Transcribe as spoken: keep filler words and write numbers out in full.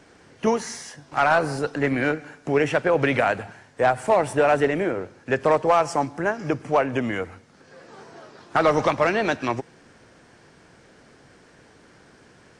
Tous rasent les murs pour échapper aux brigades. Et à force de raser les murs, les trottoirs sont pleins de poils de murs. Alors vous comprenez maintenant.